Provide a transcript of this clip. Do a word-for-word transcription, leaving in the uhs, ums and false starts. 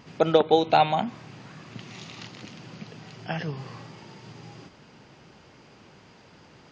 pendopo utama. Aduh.